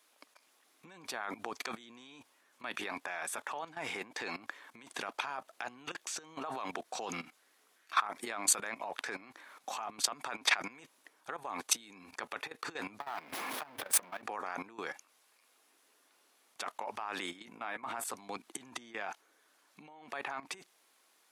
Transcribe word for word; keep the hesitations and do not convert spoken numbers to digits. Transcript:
เนื่องจากบทกวีนี้ไม่เพียงแต่สะท้อนให้เห็นถึงมิตรภาพอันลึกซึ้งระหว่างบุคคลหากยังแสดงออกถึงความสัมพันธ์ฉันมิตรระหว่างจีนกับประเทศเพื่อนบ้านตั้งแต่สมัยโบราณด้วยจากเกาะบาหลีในมหาสมุทรอินเดียมองไปทางทิศ